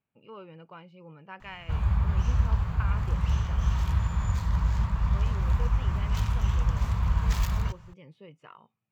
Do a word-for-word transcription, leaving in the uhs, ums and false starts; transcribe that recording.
幼儿园的关系，我们大概我们已经快要八点睡觉，所以我们就自己在那边蹭，觉得超过十点睡着。